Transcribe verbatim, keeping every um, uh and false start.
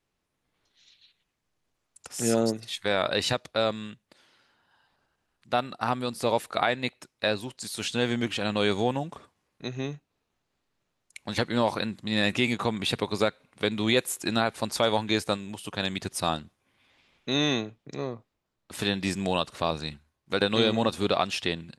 Das ist Ja, richtig schwer. Ich habe, ähm, dann haben wir uns darauf geeinigt, er sucht sich so schnell wie möglich eine neue Wohnung. mhm, Und ich habe ihm auch in, bin ihm entgegengekommen. Ich habe auch gesagt, wenn du jetzt innerhalb von zwei Wochen gehst, dann musst du keine Miete zahlen. mm, ja, Für den, diesen Monat quasi. Weil der neue mm, Monat würde anstehen.